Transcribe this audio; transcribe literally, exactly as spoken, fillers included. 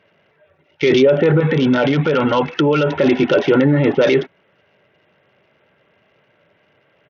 Quería ser veterinario pero no obtuvo las calificaciones necesarias